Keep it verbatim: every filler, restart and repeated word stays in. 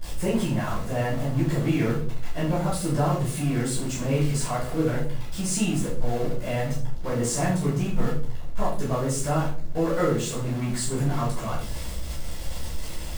Thinking now then and Kabir, and perhaps to doubt the fears which made his heart quiver, he seized the pole and, where the sands were deeper, propped the ballista or urged on the Greeks with an outcry.